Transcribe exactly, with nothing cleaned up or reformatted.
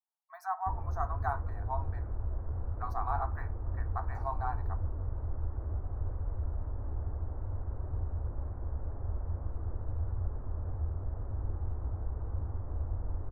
ไม่ทราบว่าคุณผู้ชายต้องการเปลี่ยนห้องเป็นเราสามารถอัปเกรดอัปเกรดห้องได้นะครับ